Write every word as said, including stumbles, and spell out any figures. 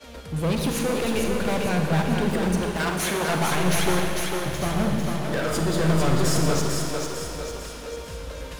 Welche Vorgänge im Körper werden durch unsere Darmflora beeinflusst? Warum? Ja, dazu müssen wir noch mal wissen, was ist.